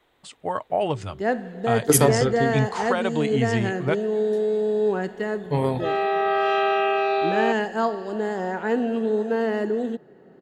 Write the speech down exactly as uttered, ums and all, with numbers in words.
or all of them. Uh, That it sounds is so cute. يدا incredibly أبي easy. لهب That وتب Oh. ما أغنى عنه ماله